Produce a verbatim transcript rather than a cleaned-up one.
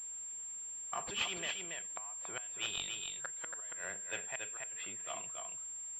After she met Bart Van Veen, her co-writer, the Pet She song,